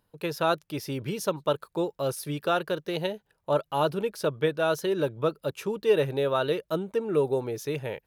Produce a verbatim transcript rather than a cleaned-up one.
के साथ किसी भी संपर्क को अस्वीकार करते हैं और आधुनिक सभ्यता से लगभग अछूते रहने वाले अंतिम लोगों में से हैं।